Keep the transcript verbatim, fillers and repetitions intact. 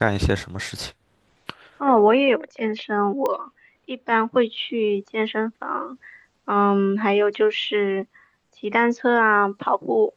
干一些什么事情？哦，我也有健身，我一般会去健身房，嗯，还有就是骑单车啊、跑步，